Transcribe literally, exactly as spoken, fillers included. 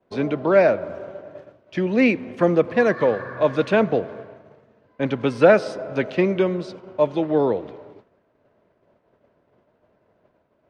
into bread, to leap from the pinnacle of the temple, and to possess the kingdoms of the world.